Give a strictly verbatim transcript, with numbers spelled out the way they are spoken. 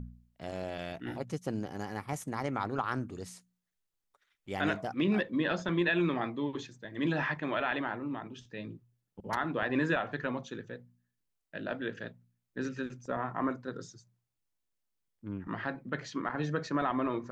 آه مم. حته ان انا انا حاسس ان علي معلول عنده لسه. يعني انا انت. مين مين اصلا مين قال انه ما عندوش؟ يعني مين اللي حكم وقال عليه معلول ما عندوش تاني؟ هو عنده عادي، نزل على فكره الماتش اللي فات، اللي قبل اللي فات، نزل تلت ساعه عمل تلات اسيست. مم. ما حد باك، ما فيش باك شمال عمله